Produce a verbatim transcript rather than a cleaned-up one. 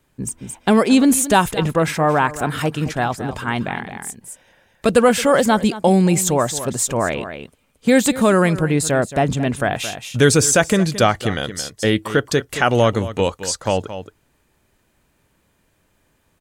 and were even stuffed into brochure racks on hiking trails in the Pine Barrens. But the brochure is not the only source for the story. Here's Decoder Ring producer Benjamin Frisch. There's a second document, a cryptic catalog of books called